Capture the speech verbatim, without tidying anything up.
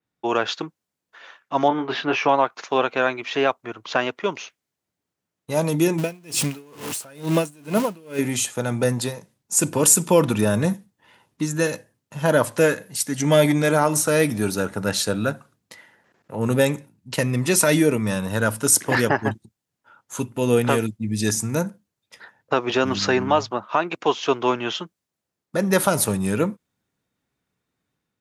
uğraştım. Ama onun dışında şu an aktif olarak herhangi bir şey yapmıyorum. Sen yapıyor musun? Yani ben, ben de şimdi o sayılmaz dedin ama doğa yürüyüşü falan bence spor spordur yani. Biz de her hafta işte cuma günleri halı sahaya gidiyoruz arkadaşlarla. Onu ben kendimce sayıyorum yani. Her hafta spor yapıyoruz. Futbol Tabii, oynuyoruz gibicesinden. tabii canım, Hmm. sayılmaz mı? Hangi pozisyonda oynuyorsun? Ben defans oynuyorum.